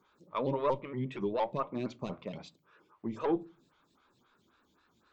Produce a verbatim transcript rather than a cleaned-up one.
I want to welcome you to the Walpock Nats podcast. We hope